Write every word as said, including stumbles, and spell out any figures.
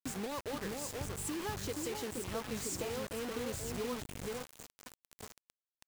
more orders. See how ShipStation can help you scale and boost your